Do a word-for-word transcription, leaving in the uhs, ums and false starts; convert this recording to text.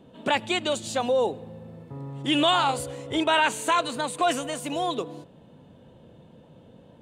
Para que Deus te chamou? E nós, embaraçados nas coisas desse mundo,